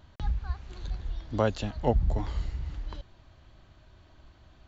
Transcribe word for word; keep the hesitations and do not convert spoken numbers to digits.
батя okko